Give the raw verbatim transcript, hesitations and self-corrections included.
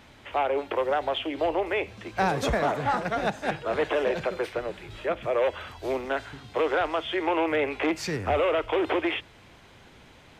fare un programma sui monumenti. Ah, certo. L'avete letta questa notizia? Farò un programma sui monumenti. Sì. Allora colpo di